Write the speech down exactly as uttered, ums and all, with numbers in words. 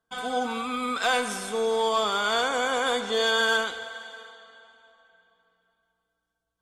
أزواجا